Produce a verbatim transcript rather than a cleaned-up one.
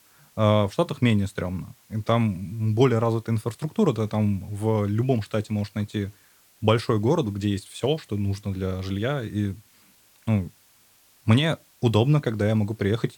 А, в Штатах менее стрёмно. И там более развитая инфраструктура. Ты там в любом штате можешь найти большой город, где есть всё, что нужно для жилья. И, ну, мне удобно, когда я могу приехать